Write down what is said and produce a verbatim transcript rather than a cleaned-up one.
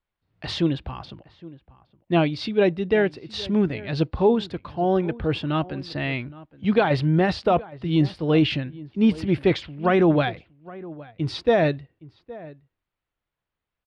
as soon as possible. As soon as possible. Now, you see what I did there? It's, it's smoothing, as opposed to calling the person up and saying, you guys messed up the installation. It needs to be fixed right away. Instead,